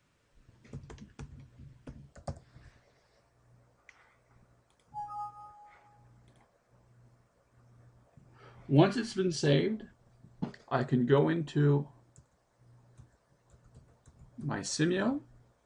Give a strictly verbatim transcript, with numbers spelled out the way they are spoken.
Once it's been saved, I can go into my Simio